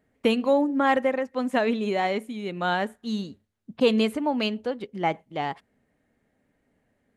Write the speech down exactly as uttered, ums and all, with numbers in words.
tengo un mar de responsabilidades y demás, y que en ese momento yo- la, la